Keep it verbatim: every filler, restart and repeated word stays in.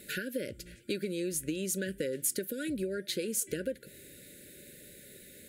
have it. You can use these methods to find your Chase debit card.